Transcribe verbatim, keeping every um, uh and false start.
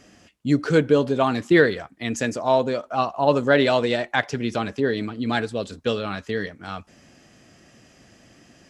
you could build it on Ethereum. And since all the, uh, all the ready, all the activities on Ethereum, you might as well just build it on Ethereum. Um,